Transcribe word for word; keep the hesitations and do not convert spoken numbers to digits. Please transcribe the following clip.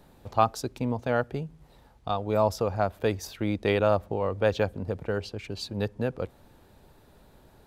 toxic chemotherapy. Uh, we also have phase three data for V E G F inhibitors such as sunitinib.